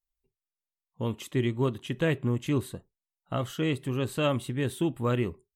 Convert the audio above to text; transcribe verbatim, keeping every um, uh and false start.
Он в четыре года читать научился, а в шесть уже сам себе суп варил.